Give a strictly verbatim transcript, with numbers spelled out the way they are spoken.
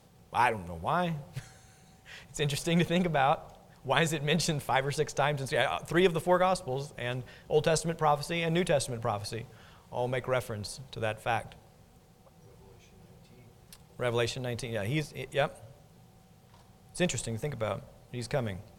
I don't know why. It's interesting to think about. Why is it mentioned five or six times in three of the four Gospels, and Old Testament prophecy and New Testament prophecy all make reference to that fact. Revelation nineteen. Revelation nineteen, yeah, he's, it, yep. It's interesting to think about. He's coming.